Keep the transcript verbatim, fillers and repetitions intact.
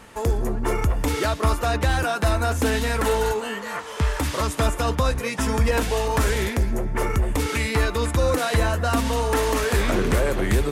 Я просто города на сцене рву, просто с толпой кричу не бой. Приеду скоро я домой. Когда я приеду